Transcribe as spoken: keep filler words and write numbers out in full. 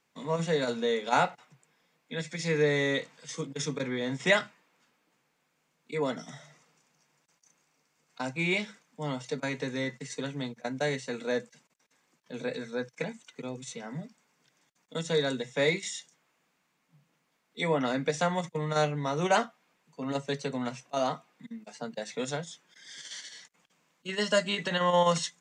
Vamos a ir al de Gap. Y una especie de, de supervivencia. Y bueno. Aquí, bueno, este paquete de texturas me encanta, que es el Red. El, Red, el Redcraft, creo que se llama. Vamos a ir al de Face. Y bueno, empezamos con una armadura. Con una flecha y con una espada. Bastante asquerosas. Y desde aquí tenemos